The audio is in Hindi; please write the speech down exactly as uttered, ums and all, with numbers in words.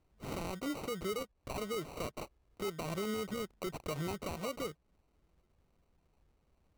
शादी से जुड़े तार्ज के बारे में भी कुछ कहना चाहोगे?